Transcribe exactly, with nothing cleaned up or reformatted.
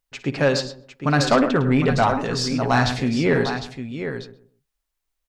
because when I started to read about this in the last few years,